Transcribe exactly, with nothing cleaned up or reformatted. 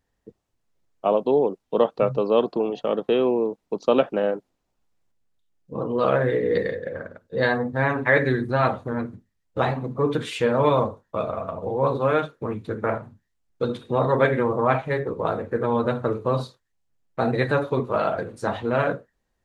على طول، ورحت اعتذرت ومش عارف ايه و- وتصالحنا يعني. والله يعني فاهم الحاجات دي بتزعل فعلا. الواحد من كتر الشقاوة ف- وهو صغير كنت بقى، كنت في مرة بجري ورا واحد وبعد كده هو دخل الفصل، بعد كده أدخل فاتزحلقت،